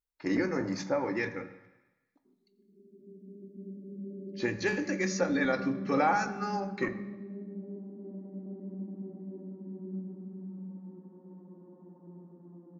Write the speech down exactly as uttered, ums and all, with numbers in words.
che io non gli stavo dietro. C'è gente che si allena tutto l'anno, che